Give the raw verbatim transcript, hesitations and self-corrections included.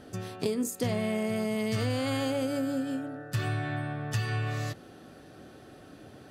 instead.